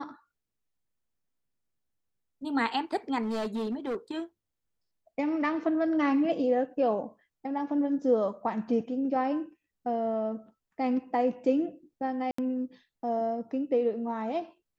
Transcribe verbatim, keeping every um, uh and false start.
Nhưng mà em thích ngành nghề gì mới được chứ? Em đang phân vân ngành ấy, ý là kiểu em đang phân vân giữa quản trị kinh doanh, uh, ngành tài chính và ngành uh, kinh tế đối ngoại ấy.